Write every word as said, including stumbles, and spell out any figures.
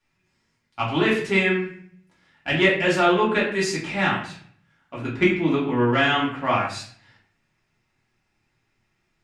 uplift him. And yet, as I look at this account of the people that were around Christ,